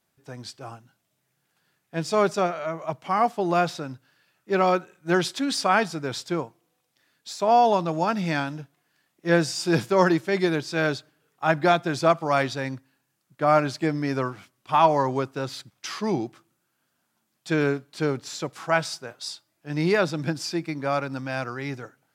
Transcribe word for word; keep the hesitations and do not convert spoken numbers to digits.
things done. And so it's a, a powerful lesson. You know, there's two sides of this too. Saul, on the one hand, is the authority figure that says, I've got this uprising. God has given me the power with this troop to, to suppress this. And he hasn't been seeking God in the matter either.